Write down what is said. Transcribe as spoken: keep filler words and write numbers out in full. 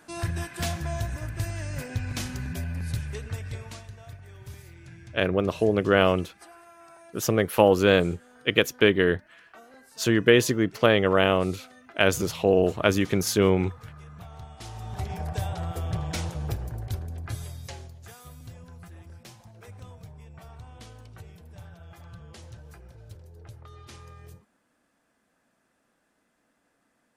And when the hole in the ground, if something falls in, it gets bigger. So you're basically playing around as this hole, as you consume.